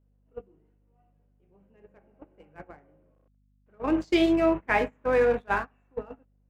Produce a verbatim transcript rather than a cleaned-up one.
produz. E vou finalizar com vocês, aguardem. Prontinho, cá estou eu já suando